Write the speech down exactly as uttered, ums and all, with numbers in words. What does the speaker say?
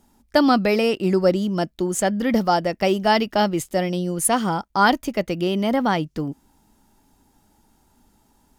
ಉತ್ತಮ ಬೆಳೆ ಇಳುವರಿ ಮತ್ತು ಸದೃಢವಾದ ಕೈಗಾರಿಕಾ ವಿಸ್ತರಣೆಯೂ ಸಹ ಆರ್ಥಿಕತೆಗೆ ನೆರವಾಯಿತು.